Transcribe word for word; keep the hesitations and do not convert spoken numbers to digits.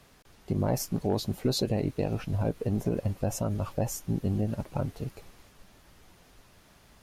Die meisten großen Flüsse der Iberischen Halbinsel entwässern nach Westen in den Atlantik.